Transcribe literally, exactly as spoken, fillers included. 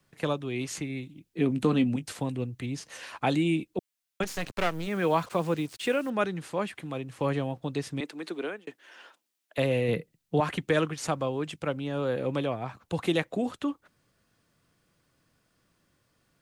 aquela do Ace, eu me tornei muito fã do One Piece. Ali, né, que pra mim é meu arco favorito. Tirando o Marineford, porque o Marineford é um acontecimento muito grande, é, o Arquipélago de Sabaody, pra mim, é, é o melhor arco. Porque ele é curto,